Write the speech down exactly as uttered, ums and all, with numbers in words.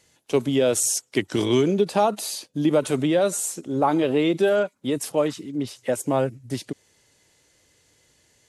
Tobias gegründet hat. Lieber Tobias, lange Rede. Jetzt freue ich mich erstmal, dich